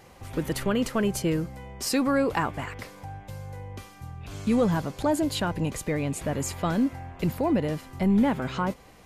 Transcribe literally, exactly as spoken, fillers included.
with the twenty twenty-two Subaru Outback. You will have a pleasant shopping experience that is fun, informative, and never high.